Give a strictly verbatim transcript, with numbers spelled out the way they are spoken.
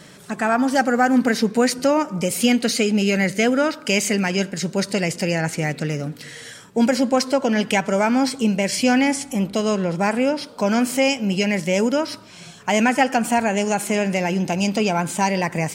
Acabamos de aprobar un presupuesto de ciento seis millones de euros, que es el mayor presupuesto de la historia de la ciudad de Toledo. Un presupuesto con el que aprobamos inversiones en todos los barrios, con once millones de euros, además de alcanzar la deuda cero del ayuntamiento y avanzar en la creación